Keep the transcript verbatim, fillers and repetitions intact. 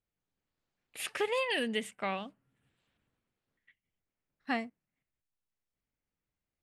作れるんですか？はい。